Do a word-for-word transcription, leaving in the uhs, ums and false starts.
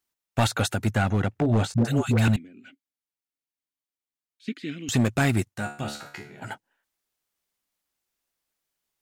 Paskasta pitää voida puhua sen oikean nimellä. Siksi halusimme päivittää paskakirjan.